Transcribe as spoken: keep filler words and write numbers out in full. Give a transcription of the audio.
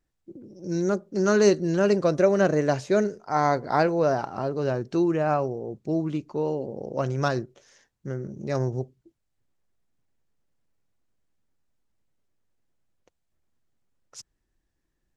No, no le, no le encontraba una relación a, algo, a algo de altura o público o animal. Mm, Digamos, bu-